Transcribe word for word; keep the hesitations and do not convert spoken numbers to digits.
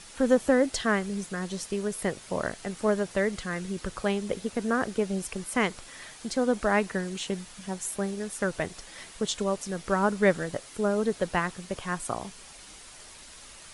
For the third time his majesty was sent for, and for the third time he proclaimed that he could not give his consent until the bridegroom should have slain a serpent, which dwelt in a broad river that flowed at the back of the castle.